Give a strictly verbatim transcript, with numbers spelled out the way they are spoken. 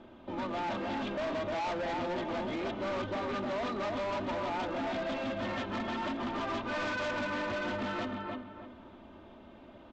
Como darle, todo cabe en un poquito, sabiéndolo como darle.